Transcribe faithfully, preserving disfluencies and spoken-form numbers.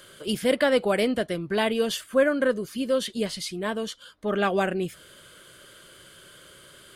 y cerca de cuarenta templarios fueron reducidos y asesinados por la guarnición.